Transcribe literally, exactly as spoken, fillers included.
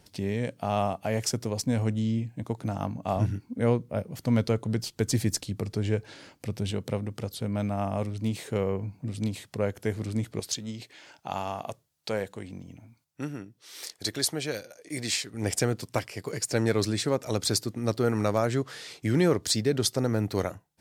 a, a jak se to vlastně hodí jako k nám. A, mm-hmm. jo, a v tom je to jakoby specifický, protože, protože opravdu pracujeme na různých, uh, různých projektech, v různých prostředích a, a to je jako jiný. No. Mm-hmm. Řekli jsme, že i když nechceme to tak jako extrémně rozlišovat, ale přesto na to jenom navážu, junior přijde, dostane mentora.